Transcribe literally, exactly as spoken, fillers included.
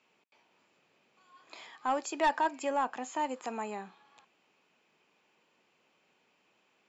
А у тебя как дела, красавица моя?